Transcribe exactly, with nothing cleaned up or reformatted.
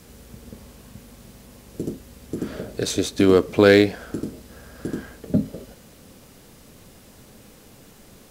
Let's just do a play.